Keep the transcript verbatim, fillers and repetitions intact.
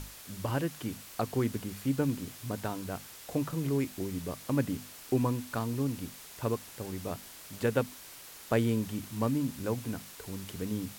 ꯚꯥꯔꯠꯀꯤ ꯑꯀꯣꯏꯕꯒꯤ ꯐꯤꯕꯝꯒꯤ ꯃꯇꯥꯡꯗ ꯈꯣꯡꯈꯪꯂꯣꯏ ꯑꯣꯏꯔꯤꯕ ꯑꯃꯗꯤ ꯎꯃꯪ ꯀꯥꯡꯂꯣꯟꯒꯤ ꯊꯕꯛ ꯇꯧꯔꯤꯕ ꯖꯥꯗꯕ ꯄꯥꯌꯦꯡꯒꯤ ꯃꯃꯤꯡ ꯂꯧꯗꯨꯅ ꯊꯣꯟꯈꯤꯕꯅꯤ꯫